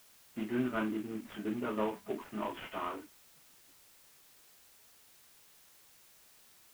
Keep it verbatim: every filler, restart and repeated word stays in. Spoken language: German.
Die dünnwandigen Zylinderlaufbuchsen aus Stahl.